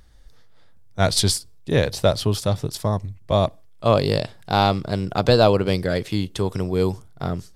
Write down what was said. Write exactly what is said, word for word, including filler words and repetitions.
That's just, yeah, it's that sort of stuff that's fun. But oh, yeah. Um, and I bet that would have been great for you talking to Will. Um,